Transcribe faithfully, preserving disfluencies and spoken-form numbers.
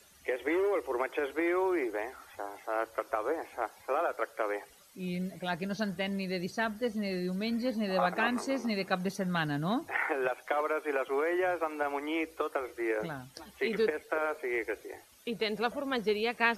Que és viu, el formatge és viu i bé, s'ha de tractar bé, s'ha de tractar bé. I clar, aquí no s'entén ni de dissabtes, ni de diumenges, ni de vacances, ah, no, no, no. ni de cap de setmana, no? Les cabres i les ovelles han de munyir tots els dies. Clar. Sigui tu... festa, sigui que sigui. I tens la formatgeria a casa?